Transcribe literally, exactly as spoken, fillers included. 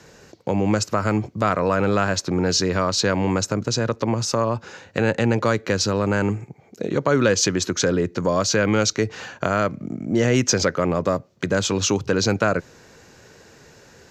on mun mielestä vähän vääränlainen lähestyminen siihen asiaan. Mun mielestä pitäisi ehdottomasti saa ennen, ennen kaikkea sellainen jopa yleissivistykseen liittyvä asia. Myöskin ää, miehen itsensä kannalta pitäisi olla suhteellisen tärkeä.